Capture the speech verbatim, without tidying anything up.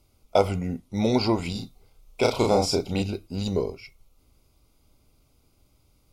Avenue Montjoly, quatre-vingt-sept mille Limoges